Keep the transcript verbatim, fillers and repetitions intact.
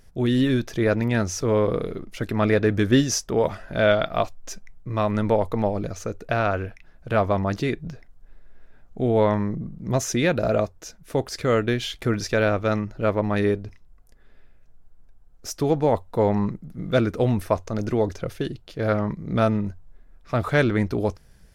Och i utredningen så försöker man leda i bevis då eh, att mannen bakom aliaset är Rawa Majid. Och man ser där att Fox Kurdish, kurdiska räven, Rawa Majid står bakom väldigt omfattande drogtrafik. Eh, men han själv är inte åt